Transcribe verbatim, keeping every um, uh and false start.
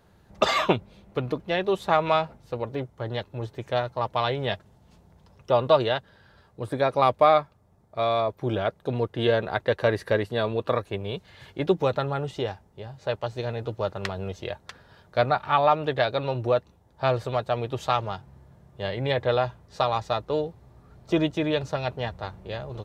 bentuknya itu sama seperti banyak mustika kelapa lainnya. Contoh ya, mustika kelapa e, bulat, kemudian ada garis-garisnya muter gini, itu buatan manusia ya. Saya pastikan itu buatan manusia. Karena alam tidak akan membuat hal semacam itu sama. Ya, ini adalah salah satu ciri-ciri yang sangat nyata ya untuk